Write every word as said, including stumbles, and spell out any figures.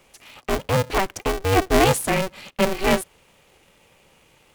an impact and be a blessing in his